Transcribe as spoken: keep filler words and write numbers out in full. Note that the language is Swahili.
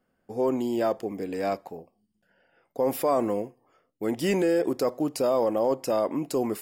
honi hapo mbele yako. Kwa mfano, wengine utakuta wanaota mto